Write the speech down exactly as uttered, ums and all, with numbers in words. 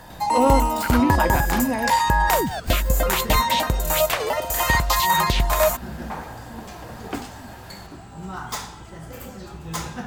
เออคือนิสัยแบบนี้ไง